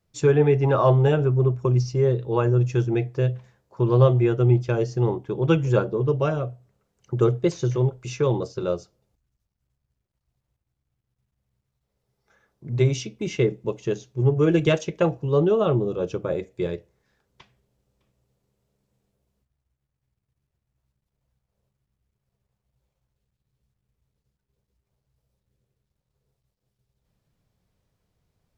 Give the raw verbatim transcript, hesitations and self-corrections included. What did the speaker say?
söylemediğini anlayan ve bunu polisiye olayları çözmekte kullanan bir adamın hikayesini anlatıyor. O da güzeldi. O da bayağı dört beş sezonluk bir şey olması lazım. Değişik bir şey bakacağız. Bunu böyle gerçekten kullanıyorlar mıdır acaba F B I?